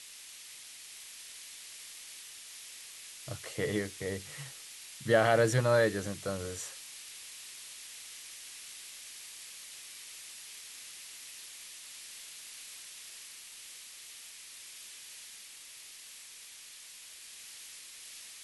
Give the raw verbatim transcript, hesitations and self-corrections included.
Ok, ok. Viajar es uno de ellos, entonces.